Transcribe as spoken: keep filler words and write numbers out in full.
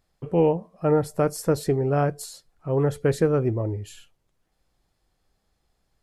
Al Japó han estat assimilats a una espècie de dimonis.